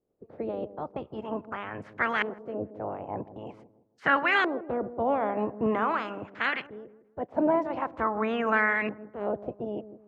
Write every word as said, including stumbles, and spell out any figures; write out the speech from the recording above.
create healthy eating plans for lasting joy and peace. So we are born knowing how to eat, but sometimes we have to relearn how to eat.